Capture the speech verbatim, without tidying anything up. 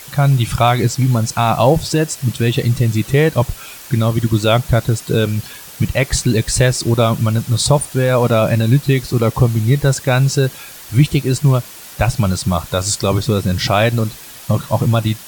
kann. Die Frage ist, wie man es A aufsetzt, mit welcher Intensität, ob, genau wie du gesagt hattest, ähm, mit Excel, Access oder man nimmt eine Software oder Analytics oder kombiniert das Ganze. Wichtig ist nur, dass man es macht. Das ist, glaube ich, so das Entscheidende und auch, auch immer die